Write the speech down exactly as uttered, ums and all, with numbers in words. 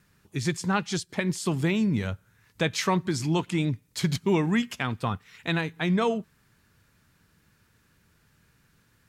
is it's not just Pennsylvania that Trump is looking to do a recount on. And I, I know